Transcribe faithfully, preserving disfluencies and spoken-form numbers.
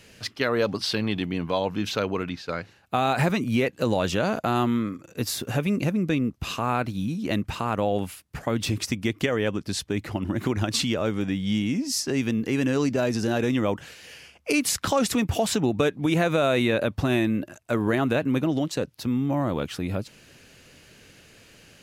Is Gary Ablett Senior to be involved? If so, what did he say? Uh, haven't yet, Elijah. Um, it's having having been party and part of projects to get Gary Ablett to speak on record, Archie, over the years, even even early days as an eighteen-year-old. It's close to impossible, but we have a, a plan around that, and we're going to launch that tomorrow, actually, Hutch.